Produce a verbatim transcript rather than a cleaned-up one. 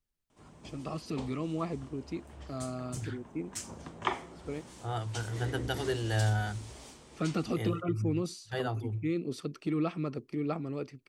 عشان تحصل جرام واحد بروتين آه كرياتين سوري. اه ف- فانت بتاخد ال فانت تحط ال- بقى ألف ونص الفايدة او على طول. ألفين قصاد كيلو لحمه. طب كيلو اللحمه دلوقتي